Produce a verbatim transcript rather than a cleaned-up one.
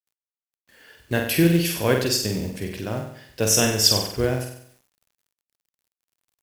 Natürlich freut es den Entwickler, dass seine Software